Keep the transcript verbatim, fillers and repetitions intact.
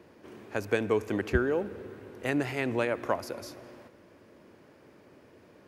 has been both the material and the hand layout process.